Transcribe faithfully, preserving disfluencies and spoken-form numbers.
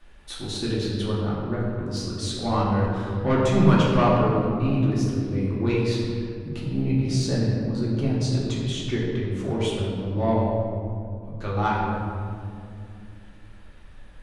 School citizens were not recklessly squandered, or too much property needlessly laid waste. The community senate was against a too strict enforcement of the law. But Goliath